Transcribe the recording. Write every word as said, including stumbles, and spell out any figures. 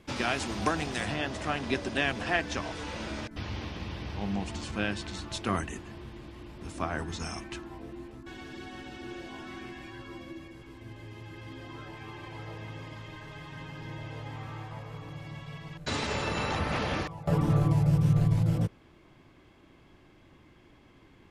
Guys were burning their hands trying to get the damn hatch off. Almost as fast as it started, the fire was out.